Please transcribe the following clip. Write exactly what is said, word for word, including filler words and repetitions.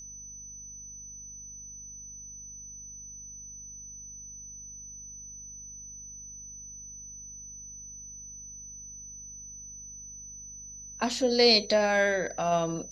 আসলে এটার